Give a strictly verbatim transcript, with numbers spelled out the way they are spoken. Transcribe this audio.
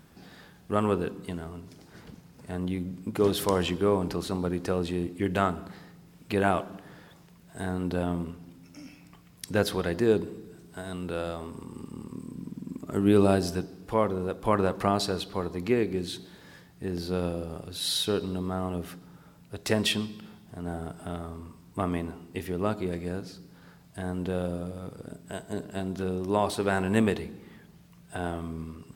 run with it, you know, and, and you go as far as you go until somebody tells you, you're done, get out. And um, that's what I did. And um, I realized that part of that part of that process, part of the gig, is is uh, a certain amount of attention, and uh, um, I mean, if you're lucky, I guess, and uh, and the loss of anonymity. Um,